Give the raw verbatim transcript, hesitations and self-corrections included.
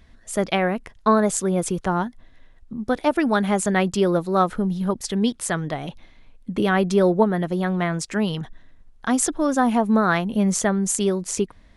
said Eric, honestly as he thought. But everyone has an ideal of love whom he hopes to meet someday. The ideal woman of a young man's dream. I suppose I have mine in some sealed secret.